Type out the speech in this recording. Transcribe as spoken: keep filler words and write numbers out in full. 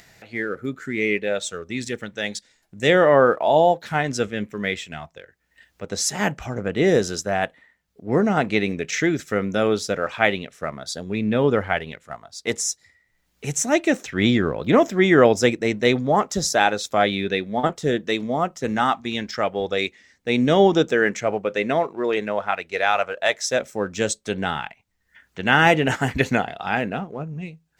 here, who created us, or these different things. There are all kinds of information out there. But the sad part of it is, is that we're not getting the truth from those that are hiding it from us. And we know they're hiding it from us. It's it's like a three-year-old. You know, three-year-olds, they they they want to satisfy you. They want to they want to not be in trouble. They they know that they're in trouble, but they don't really know how to get out of it except for just deny. Deny, deny, deny. I know, it wasn't me.